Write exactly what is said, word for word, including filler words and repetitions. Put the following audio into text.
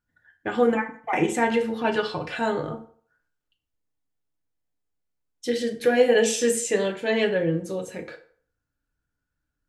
然后哪儿改一下这幅画就好看了。这是专业的事情啊，专业的人做才可。